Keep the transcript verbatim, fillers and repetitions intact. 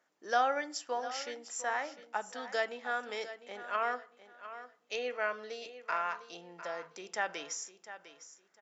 Lawrence Wong Shin Sai, Abdul Ghani Hamid, and R. A. Ramli are in the database.